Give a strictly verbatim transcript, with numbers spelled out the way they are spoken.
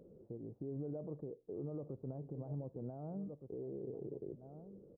Sí, es verdad, porque uno de los personajes que más emocionaban, eh,